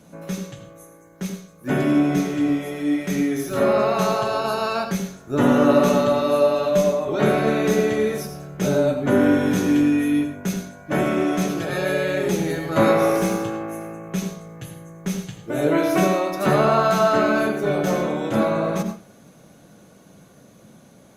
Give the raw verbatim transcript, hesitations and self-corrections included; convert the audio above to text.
These are the ways that we became us. There is no time to hold on.